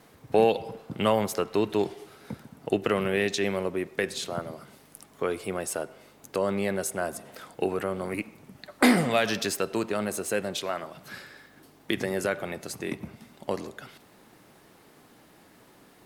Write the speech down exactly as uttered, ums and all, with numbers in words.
Po novom statutu upravno vijeće imalo bi pet članova, kojih ima i sad. To nije na snazi. Upravno vi... važeći statut je one sa sedam članova. Pitanje zakonitosti odluka.